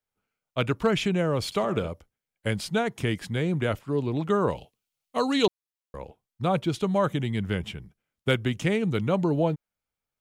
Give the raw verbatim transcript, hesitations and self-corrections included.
a Depression-era startup, and snack cakes named after a little girl, a real girl, not just a marketing invention, that became the number one